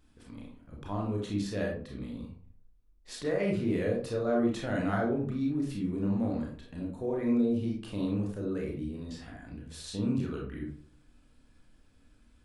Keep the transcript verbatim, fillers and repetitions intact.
me, upon which he said to me, "Stay here till I return. I will be with you in a moment." And accordingly he came with a lady in his hand of singular beauty.